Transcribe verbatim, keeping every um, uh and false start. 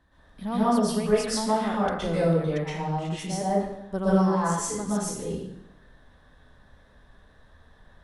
It almost breaks my heart to go, dear child, she said, but alas, it must be.